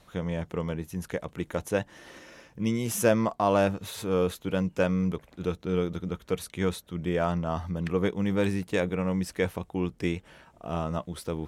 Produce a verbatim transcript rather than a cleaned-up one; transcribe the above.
chemie pro medicínské aplikace. Nyní jsem ale studentem dok, do, do, do, doktorského studia na Mendelově univerzitě agronomické fakulty a na Ústavu